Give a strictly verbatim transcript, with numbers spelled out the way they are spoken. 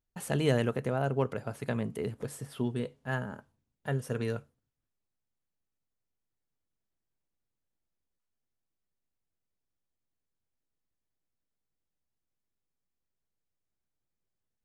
la salida de lo que te va a dar WordPress, básicamente, y después se sube a, al servidor.